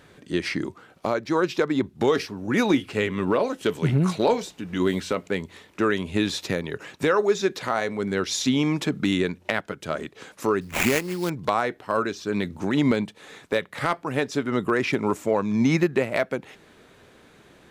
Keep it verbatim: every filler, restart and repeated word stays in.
issue. Uh, George W. Bush really came relatively mm-hmm. close to doing something during his tenure. There was a time when there seemed to be an appetite for a genuine bipartisan agreement that comprehensive immigration reform needed to happen.